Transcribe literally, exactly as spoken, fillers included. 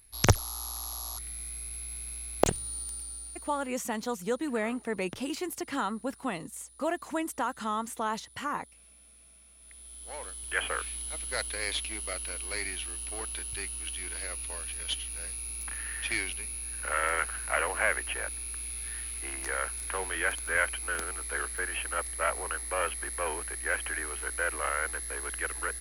Quality essentials you'll be wearing for vacations to come with Quince. Go to quince.com slash pack. Walter. Yes, sir. I forgot to ask you about that lady's report that Dick was due to have for us yesterday, Tuesday. Uh, I don't have it yet. He uh, told me yesterday afternoon that they were finishing up that one and Busby both, that yesterday was their deadline, that they would get them written